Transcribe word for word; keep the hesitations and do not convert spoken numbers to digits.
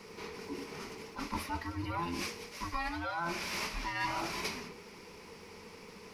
What the fuck are we doing? Uh, uh,